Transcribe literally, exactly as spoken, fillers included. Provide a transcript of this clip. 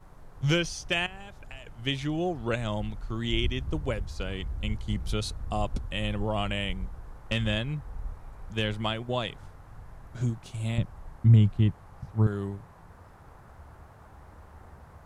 The staff at Visual Realm created the website and keeps us up and running. And then there's my wife, who can't make it through